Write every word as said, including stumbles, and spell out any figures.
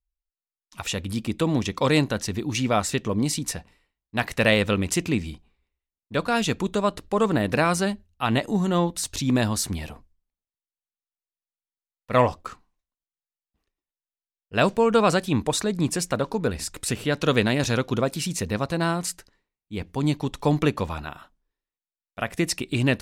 Avšak díky tomu, že k orientaci využívá světlo měsíce, na které je velmi citlivý, dokáže putovat po rovné dráze a neuhnout z přímého směru. Prolog. Leopoldova zatím poslední cesta do Kobylis k psychiatrovi na jaře roku dva tisíce devatenáct je poněkud komplikovaná. Prakticky ihned